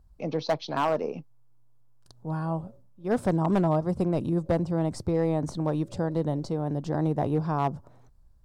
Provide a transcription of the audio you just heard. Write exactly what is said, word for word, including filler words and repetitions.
intersectionality. Wow. You're phenomenal. Everything that you've been through and experienced and what you've turned it into and the journey that you have.